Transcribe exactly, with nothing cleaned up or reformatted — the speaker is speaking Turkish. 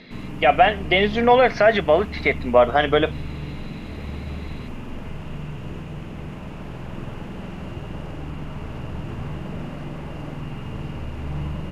Ya ben deniz ürünü olarak sadece balık tükettim bu arada. Hani böyle